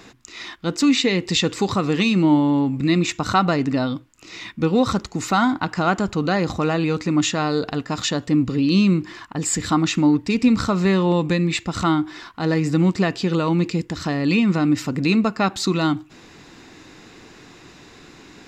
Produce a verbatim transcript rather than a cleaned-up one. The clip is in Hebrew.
רצוי שתשתפו חברים או בני משפחה באתגר. ברוח התקופה, הכרת התודה יכולה להיות למשל על כך שאתם בריאים, על שיחה משמעותית עם חבר או בן משפחה, על ההזדמנות להכיר לעומק את החיילים והמפקדים בקפסולה.